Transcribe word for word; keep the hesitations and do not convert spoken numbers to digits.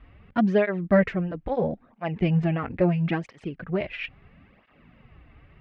Observe Bertram the Bull when things are not going just as he could wish.